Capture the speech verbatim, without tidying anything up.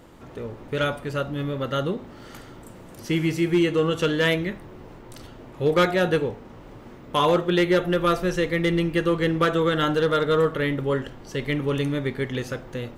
तो फिर आपके साथ में मैं बता दूं, सी वी सी भी ये दोनों चल जाएंगे। होगा क्या, देखो पावर प्ले के अपने पास में सेकंड इनिंग के दो गेंदबाज हो गए, नांद्रे बर्गर और ट्रेंट बोल्ट, सेकंड बॉलिंग में विकेट ले सकते हैं।